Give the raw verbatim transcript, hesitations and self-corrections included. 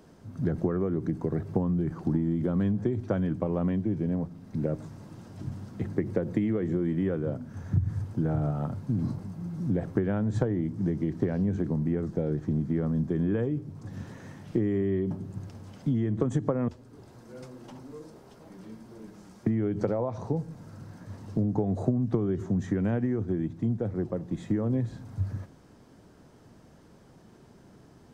de acuerdo a lo que corresponde jurídicamente, está en el Parlamento y tenemos la expectativa y yo diría la, la, la esperanza y de que este año se convierta definitivamente en ley. Eh, y entonces para nosotros de trabajo, un conjunto de funcionarios de distintas reparticiones